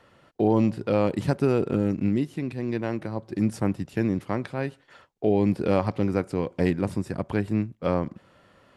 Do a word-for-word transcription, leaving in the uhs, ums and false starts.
Und äh, ich hatte äh, ein Mädchen kennengelernt gehabt in Saint-Étienne in Frankreich und äh, habe dann gesagt so, ey, lass uns hier abbrechen. Äh,